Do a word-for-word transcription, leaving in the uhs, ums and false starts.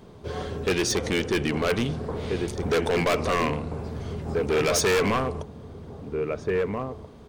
et de sécurité du Mali, des combattants de la C M A, de la C M A